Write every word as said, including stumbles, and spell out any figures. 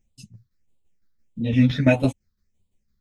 E a gente mata